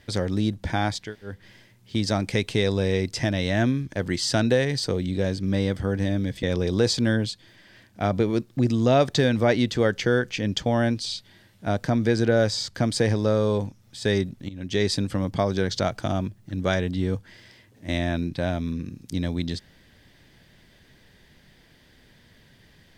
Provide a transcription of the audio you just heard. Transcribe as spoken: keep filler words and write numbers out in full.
is our lead pastor. He's on K K L A ten a.m. every Sunday, so you guys may have heard him if you're K K L A listeners. Uh, but we'd love to invite you to our church in Torrance. Uh, come visit us. Come say hello. Say, you know, Jason from apologetics dot com invited you. And, um, you know, we just...